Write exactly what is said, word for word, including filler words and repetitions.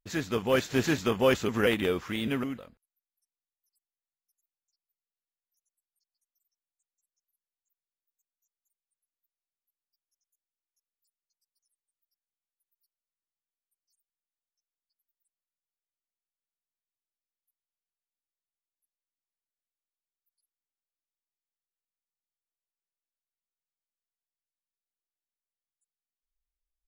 This is the voice, this is the voice of Radio Free Neruda.